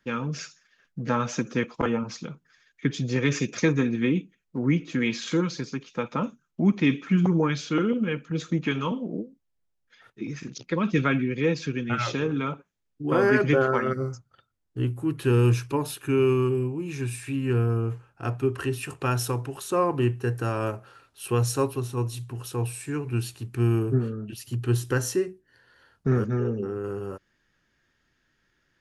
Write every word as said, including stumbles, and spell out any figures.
confiance dans cette croyance-là. Est-ce que tu dirais c'est très élevé? Oui, tu es sûr, c'est ça qui t'attend? Ou tu es plus ou moins sûr, mais plus oui que non? Ou... Comment tu évaluerais sur une Ah, échelle, là, ton ouais, degré de ben, croyance? écoute, euh, je pense que oui, je suis euh, à peu près sûr, pas à cent pour cent, mais peut-être à soixante, soixante-dix pour cent sûr de ce qui peut, Hmm, de ce qui peut se passer. Euh, mhm. euh,